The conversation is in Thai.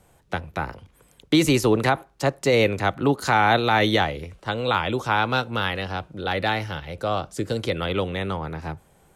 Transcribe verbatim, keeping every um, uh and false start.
ต่างๆปีสี่สิบครับชัดเจนครับลูกค้ารายใหญ่ทั้งหลายลูกค้ามากมายนะครับรายได้หายก็ซื้อเครื่องเขียนน้อยลงแน่นอนนะครับ